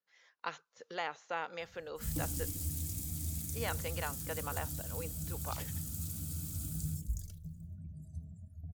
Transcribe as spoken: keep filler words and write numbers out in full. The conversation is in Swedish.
att läsa med förnuft, att egentligen granska det man läser och inte tro på allt.